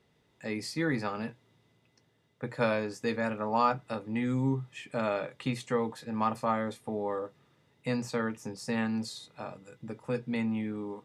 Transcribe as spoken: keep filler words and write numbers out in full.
a series on it because they've added a lot of new uh, keystrokes and modifiers for inserts and sends, uh, the, the clip menu,